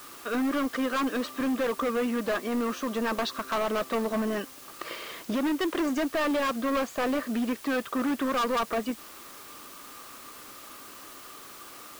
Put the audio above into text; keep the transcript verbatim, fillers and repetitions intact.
Ömрүн кыйган өспүрүмдөр көбөйүүдө. Эми ушул жана башка кабарлар толугу менен. Йемендин президенти Али Абдулла Салех бийликти өткөрүү тууралуу оппозиция